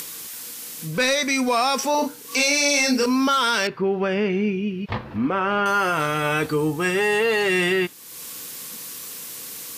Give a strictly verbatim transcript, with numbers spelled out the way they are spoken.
Baby waffle in the microwave, microwave.